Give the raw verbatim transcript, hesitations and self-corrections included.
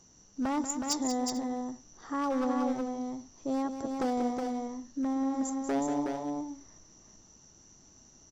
Master, Howard, help there, Master.